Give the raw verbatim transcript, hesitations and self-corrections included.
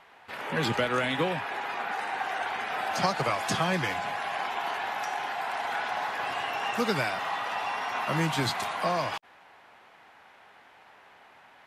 There's a better angle. Talk about timing. Look at that. I mean, just, oh.